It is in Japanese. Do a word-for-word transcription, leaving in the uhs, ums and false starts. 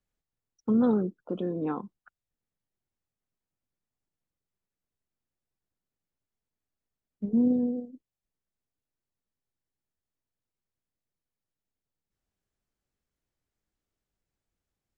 そんなん作るんや。うーん。